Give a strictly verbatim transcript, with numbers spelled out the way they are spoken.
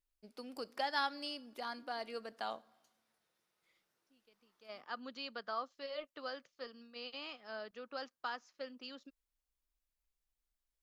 तुम खुद का नाम नहीं जान पा रही हो, बताओ। ठीक है ठीक है, अब मुझे ये बताओ फिर, ट्वेल्थ फिल्म में अ, जो ट्वेल्थ पास फिल्म थी उसमें